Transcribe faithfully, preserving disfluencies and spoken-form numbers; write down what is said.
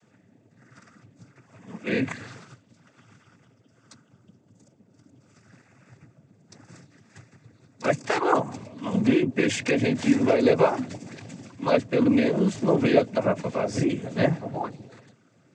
Okay. Hindi pesca gente vai levar, mas pelo menos não veio a tarrafa vazia, né?